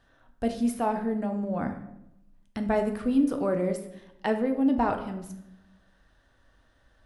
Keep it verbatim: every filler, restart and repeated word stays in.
But he saw her no more, and by the queen's orders everyone about him